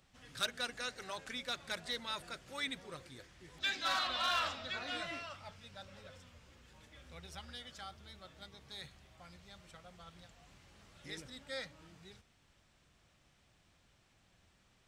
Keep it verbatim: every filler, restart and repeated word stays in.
घर घर का नौकरी का कर्जे माफ का कोई नहीं पूरा किया। अपनी गल नहीं रख सकते ਤੁਹਾਡੇ ਸਾਹਮਣੇ ਕਿ ਸ਼ਾਂਤਮਈ ਵਰਕਰਾਂ ਦੇ ਉੱਤੇ ਪਾਣੀ ਦੀਆਂ ਪੁਛਾੜਾਂ ਮਾਰਨੀਆਂ ਇਸ ਤਰੀਕੇ